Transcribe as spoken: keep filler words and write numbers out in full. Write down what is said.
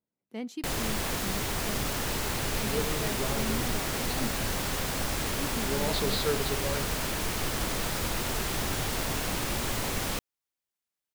Then she began to and will also serve as a wine.